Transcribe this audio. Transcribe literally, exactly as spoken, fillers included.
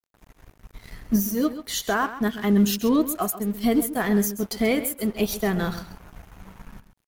Sirk starb nach einem Sturz aus dem Fenster eines Hotels in Echternach.